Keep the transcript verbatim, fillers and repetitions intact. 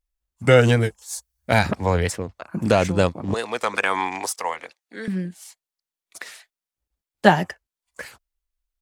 Да, не, ну... А, было весело. Да, да, да. Мы, мы там прям устроили. Угу. Так.